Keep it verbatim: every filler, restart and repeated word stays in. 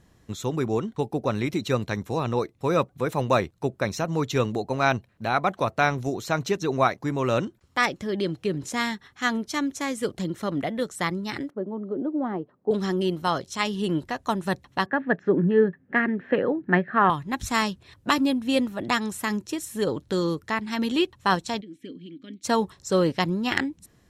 Số mười bốn thuộc Cục Quản lý Thị trường thành phố Hà Nội phối hợp với Phòng bảy, Cục Cảnh sát Môi trường Bộ Công an đã bắt quả tang vụ sang chiết rượu ngoại quy mô lớn. Tại thời điểm kiểm tra, hàng trăm chai rượu thành phẩm đã được dán nhãn với ngôn ngữ nước ngoài cùng hàng nghìn vỏ chai hình các con vật và các vật dụng như can, phễu, máy khò, nắp chai. Ba nhân viên vẫn đang sang chiết rượu từ can hai mươi lít vào chai đựng rượu hình con trâu rồi gắn nhãn.